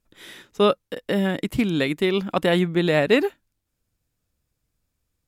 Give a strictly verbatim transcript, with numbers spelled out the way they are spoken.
Så eh, i tillegg til at jeg jubilerer,